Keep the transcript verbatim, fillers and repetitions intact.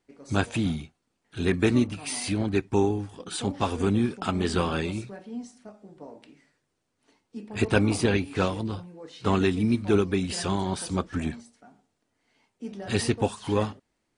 Ma fille, les bénédictions des pauvres sont parvenues à mes oreilles, et ta miséricorde, dans les limites de l'obéissance, m'a plu. Et c'est pourquoi